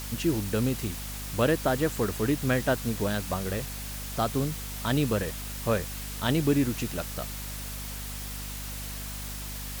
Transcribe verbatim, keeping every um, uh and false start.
आमची उड्डमेथी, बरे ताजे फडफडीत मेळटात न्ही गोंयांत बांगडे, तातूंत, आनी बरे, हय, आनी बरी रुचीक लागता.